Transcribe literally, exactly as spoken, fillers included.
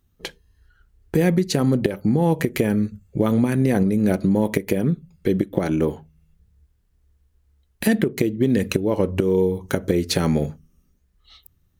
Pe abicamo dek mo keken wang man niang ni ngat mo keken pe bikwalo. Ento kec bine ki woko do ka pe icamo.